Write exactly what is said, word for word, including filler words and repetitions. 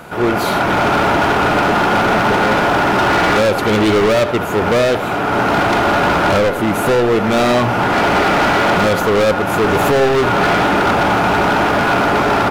That's going to be the rapid for back. That'll feed forward now. That's the rapid for the forward.